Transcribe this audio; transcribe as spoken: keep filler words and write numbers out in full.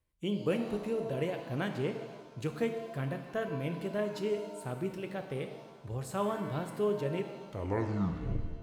ᱤᱧ ᱵᱟᱹᱧ ᱯᱟᱹᱛᱭᱟᱹᱣ ᱫᱟᱲᱮᱭᱟᱜ ᱠᱟᱱᱟ ᱡᱮ ᱡᱚᱠᱷᱮᱡ ᱠᱚᱱᱰᱟᱠᱴᱚᱨ ᱢᱮᱱ ᱠᱮᱫᱟᱭ ᱡᱮ ᱥᱟᱹᱵᱤᱠ ᱞᱮᱠᱟᱛᱮ ᱵᱷᱚᱨᱥᱟᱣᱟᱱ ᱵᱟᱥ ᱫᱚ ᱡᱟᱹᱱᱤᱡ ᱛᱟᱞᱟ ᱨᱮ